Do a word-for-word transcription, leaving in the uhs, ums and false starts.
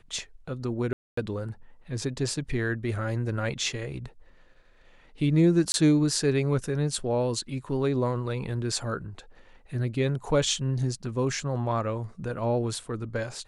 of the widow Edlin as it disappeared behind the nightshade. He knew that Sue was sitting within its walls equally lonely and disheartened, and again questioned his devotional motto that all was for the best.